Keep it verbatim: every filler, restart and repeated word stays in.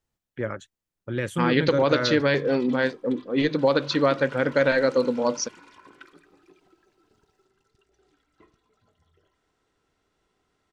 प्याज और लहसुन हाँ, भी ये अपने तो घर बहुत का अच्छी है है। भाई अ, भाई ये तो बहुत अच्छी बात है, घर का रहेगा तो तो बहुत सही।